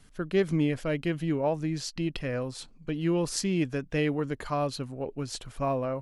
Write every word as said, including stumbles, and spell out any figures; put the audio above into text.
Forgive me if I give you all these details, but you will see that they were the cause of what was to follow.